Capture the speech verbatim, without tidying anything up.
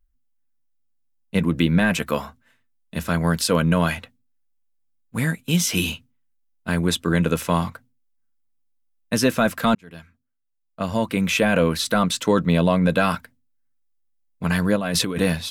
It would be magical, if I weren't so annoyed. Where is he? I whisper into the fog. As if I've conjured him, a hulking shadow stomps toward me along the dock. When I realize who it is,